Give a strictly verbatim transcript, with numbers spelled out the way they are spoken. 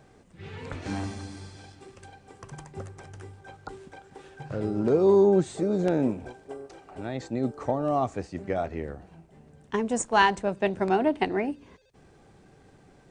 Hello, Susan. A nice new corner office you've got here. I'm just glad to have been promoted, Henry.